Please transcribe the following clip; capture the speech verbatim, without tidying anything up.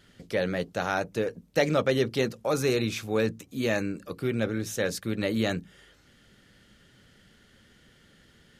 kell megy. Tehát tegnap egyébként azért is volt ilyen a Kürne Brüsszel Kürne ilyen